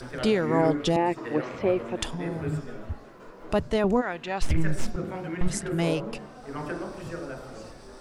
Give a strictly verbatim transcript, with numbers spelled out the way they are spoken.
Dear old Jack was safe at home, but there were adjustments we must make.